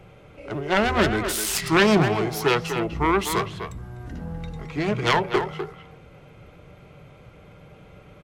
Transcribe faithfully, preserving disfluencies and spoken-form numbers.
I mean, I'm an extremely sexual person. I can't help it.